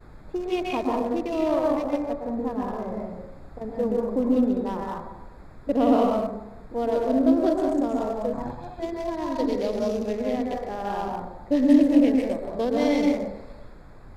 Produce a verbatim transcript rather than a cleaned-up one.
힘이 가장 필요할 것 같은 사람은 좀 군인이나 그런 뭐라 운동선수처럼 좀 센 사람들이 영입을 해야겠다 그런 생각했어. 너는